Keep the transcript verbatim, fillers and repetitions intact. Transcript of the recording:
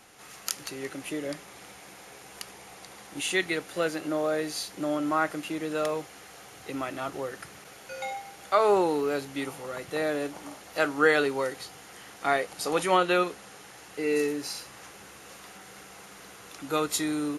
to your computer. You should get a pleasant noise. Knowing my computer though, it might not work. Oh, that's beautiful right there. That, that rarely works. Alright, so what you want to do is go to